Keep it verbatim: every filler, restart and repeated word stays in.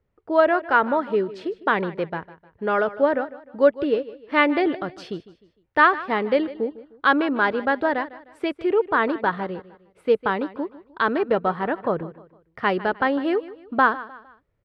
କୂଅର କାମ ହେଉଛି ପାଣି ଦେବା। ନଳକୂଅର ଗୋଟିଏ ହ୍ୟାଣ୍ଡେଲ ଅଛି। ତା ହ୍ୟାଣ୍ଡେଲକୁ ଆମେ ମାରିବା ଦ୍ୱାରା ସେଥିରୁ ପାଣି ବାହାରେ। ସେ ପାଣିକୁ ଆମେ ବ୍ୟବହାର କରୁ, ଖାଇବା ପାଇଁ ହେଉ ବା